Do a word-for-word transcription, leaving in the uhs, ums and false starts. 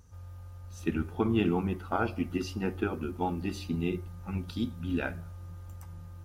C'est le premier long métrage du dessinateur de bande dessinée Enki Bilal.